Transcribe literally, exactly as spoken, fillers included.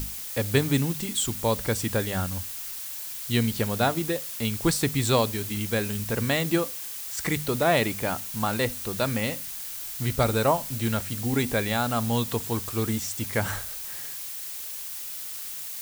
E benvenuti su Podcast Italiano. Io mi chiamo Davide e in questo episodio di livello intermedio, scritto da Erika ma letto da me, vi parlerò di una figura italiana molto folcloristica.